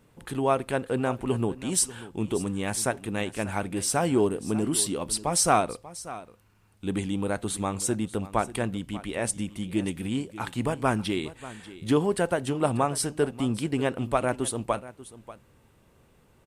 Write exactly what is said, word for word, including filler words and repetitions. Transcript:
keluarkan enam puluh notis untuk menyiasat kenaikan harga sayur menerusi ops pasar. Lebih lima ratus mangsa ditempatkan di P P S di tiga negeri akibat banjir. Johor catat jumlah mangsa tertinggi dengan empat ratus empat